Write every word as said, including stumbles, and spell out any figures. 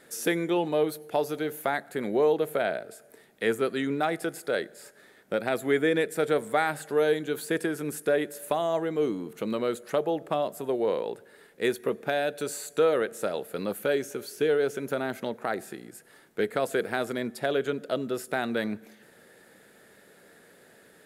Single most positive fact in world affairs is that the United States, that has within it such a vast range of cities and states far removed from the most troubled parts of the world, is prepared to stir itself in the face of serious international crises because it has an intelligent understanding